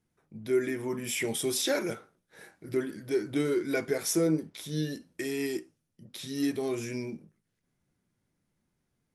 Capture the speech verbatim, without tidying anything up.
de l'évolution sociale, de, de- de la personne qui est, qui est dans une